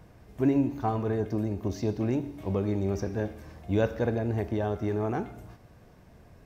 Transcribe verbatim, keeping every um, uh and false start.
ඉක්මනින් කාමරය තුලින් කුසිය තුලින් ඔබගේ නිවසට ඉවත් කරගන්න හැකියාව තියෙනවා නම්